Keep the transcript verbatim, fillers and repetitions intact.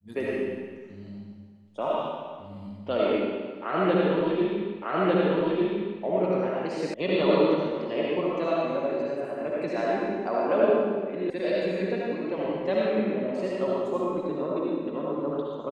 فيلم، صح؟ طيب، عندك رودري عندك رودري عمرك ما هتحس غير لو انت كنت لعيب كوره بتلعب في المركز ده فهتركز عليه، او لو الفرقه كسبتك وانت مهتم بلمسات او بفرجه الراجل الراجل ده وتتفرج